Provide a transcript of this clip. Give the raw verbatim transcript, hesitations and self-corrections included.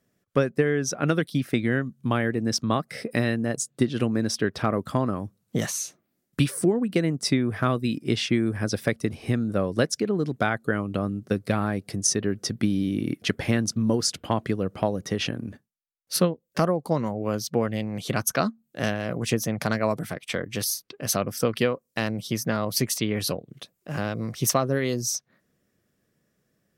But there's another key figure mired in this muck, and that's Digital Minister Taro Kono. Yes. Before we get into how the issue has affected him, though, let's get a little background on the guy considered to be Japan's most popular politician. So, Taro Kono was born in Hiratsuka, uh, which is in Kanagawa Prefecture, just south of Tokyo, and he's now sixty years old. Um, his father is